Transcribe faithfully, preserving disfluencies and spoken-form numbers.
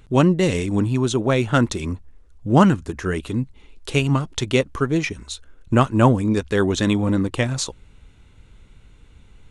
One day when he was away hunting, one of the Draken came up to get provisions, not knowing that there was anyone in the castle.